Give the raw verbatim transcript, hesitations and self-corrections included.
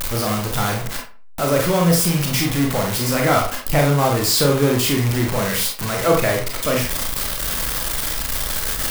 was on at the time. I was like, who on this team can shoot three-pointers? He's like, oh, Kevin Love is so good at shooting three-pointers. I'm like, okay. But